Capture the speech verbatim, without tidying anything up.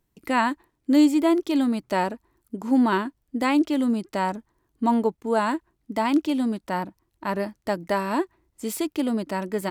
का नैजिदाइन किल'मिटार, घुमआ दाइन किल'मिटार, मंगपुआ दाइन किल'मिटार आरो तकदाहआ जिसे किल'मिटार गोजान।